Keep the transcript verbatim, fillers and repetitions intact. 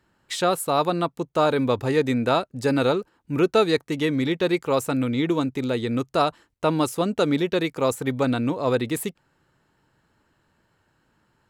ಕ್ಷ ಸಾವನ್ನಪ್ಪುತ್ತಾರೆಂಬ ಭಯದಿಂದ ಜನರಲ್ ಮೃತ ವ್ಯಕ್ತಿಗೆ ಮಿಲಿಟರಿ ಕ್ರಾಸ್ಅನ್ನು ನೀಡುವಂತಿಲ್ಲ ಎನ್ನುತ್ತಾ ತಮ್ಮ ಸ್ವಂತ ಮಿಲಿಟರಿ ಕ್ರಾಸ್ ರಿಬ್ಬನ್ಅನ್ನು ಅವರಿಗೆ ಸಿಕ್ಕಿಸಿದರು.